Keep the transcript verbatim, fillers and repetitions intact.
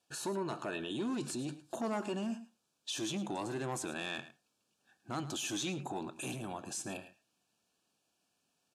その中でね、唯一一個だけね、主人公忘れてますよね。なんと主人公のエレンはですね、